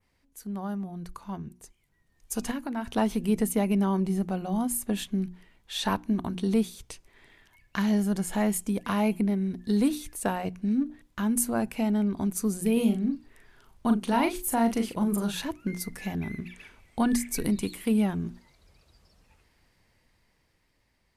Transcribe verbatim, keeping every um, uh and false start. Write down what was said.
zu Neumond kommt. Zur Tag- und Nachtgleiche geht es ja genau um diese Balance zwischen Schatten und Licht. Also das heißt, die eigenen Lichtseiten anzuerkennen und zu sehen und gleichzeitig unsere Schatten zu kennen und zu integrieren.